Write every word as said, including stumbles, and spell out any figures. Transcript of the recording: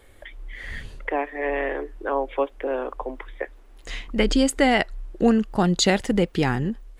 care au fost compuse. Deci este un concert de pian